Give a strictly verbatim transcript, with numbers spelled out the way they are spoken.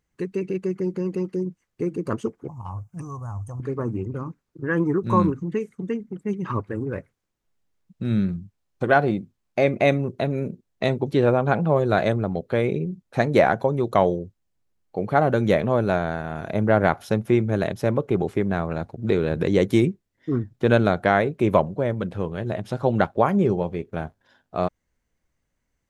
cái cái cái cái cái cái cái cái cái cái cảm xúc của họ đưa vào trong cái vai diễn đó. Ra nhiều lúc coi Ừ. mình không thấy không thấy không thấy hợp lại như vậy. Ừ. Thật ra thì em em em em cũng chia sẻ thẳng thắn thôi, là em là một cái khán giả có nhu cầu cũng khá là đơn giản thôi, là em ra rạp xem phim hay là em xem bất kỳ bộ phim nào là cũng đều là để giải trí. Ừ. Cho nên là cái kỳ vọng của em bình thường ấy là em sẽ không đặt quá nhiều vào việc là